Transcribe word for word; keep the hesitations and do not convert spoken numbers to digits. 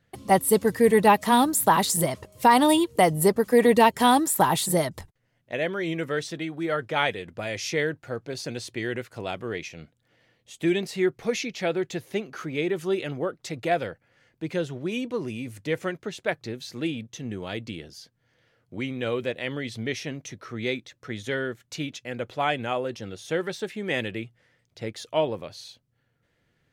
That's ZipRecruiter.com slash zip. Finally, that's ZipRecruiter.com slash zip. At Emory University, we are guided by a shared purpose and a spirit of collaboration. Students here push each other to think creatively and work together because we believe different perspectives lead to new ideas. We know that Emory's mission to create, preserve, teach, and apply knowledge in the service of humanity takes all of us.